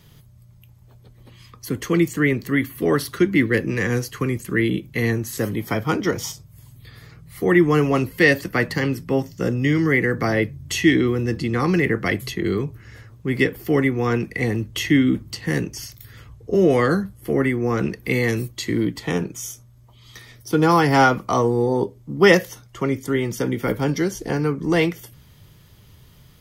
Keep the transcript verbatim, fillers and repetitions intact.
So twenty-three and three-fourths could be written as twenty-three and seventy-five hundredths. forty-one and one-fifth, if I times both the numerator by two and the denominator by two, we get forty-one and two-tenths, or forty-one and two-tenths. So now I have a width, twenty-three and seventy-five hundredths, and a length,